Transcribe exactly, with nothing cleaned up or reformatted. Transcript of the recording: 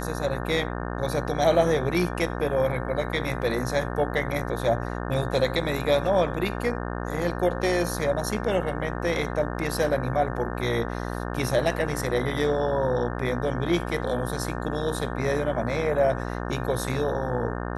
César, es que, o sea, tú me hablas de brisket, pero recuerda que mi experiencia es poca en esto. O sea, me gustaría que me digas, no, el brisket es el corte, se llama así, pero realmente es tal pieza del animal, porque quizá en la carnicería yo llevo pidiendo el brisket, o no sé si crudo se pide de una manera y cocido